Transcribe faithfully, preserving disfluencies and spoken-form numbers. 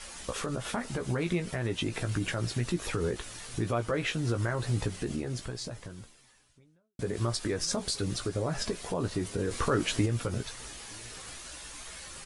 but from the fact that radiant energy can be transmitted through it, with vibrations amounting to billions per second, we know that it must be a substance with elastic qualities that approach the infinite.